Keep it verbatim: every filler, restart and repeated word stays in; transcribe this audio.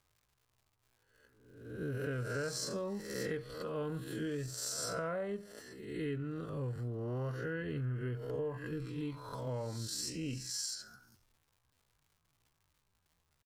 The vessel tipped onto its side in of water in reportedly calm seas.